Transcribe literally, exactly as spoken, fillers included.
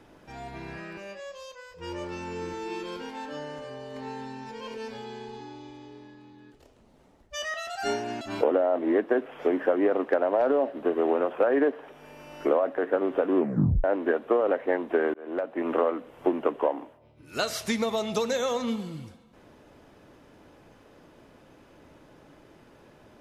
Hola amiguetes, soy Javier Canamaro desde Buenos Aires. Cloaca, dejar un saludo grande a toda la gente de latin roll punto com. Lástima bandoneón,